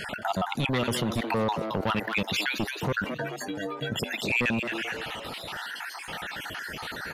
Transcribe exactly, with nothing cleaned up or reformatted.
uh, emails from people wanting to get the put